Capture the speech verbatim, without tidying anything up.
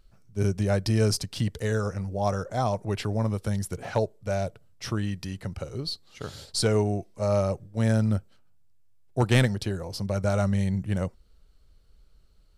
The, the idea is to keep air and water out, which are one of the things that help that tree decompose. Sure. So uh, when organic materials, and by that I mean, you know,